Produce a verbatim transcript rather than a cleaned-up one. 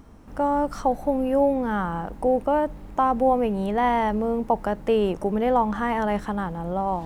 ก็เขาคงยุ่งอ่ะกูก็ตาบวมอย่างนี้แหละมึงปกติกูไม่ได้ร้องไห้อะไรขนาดนั้นหรอก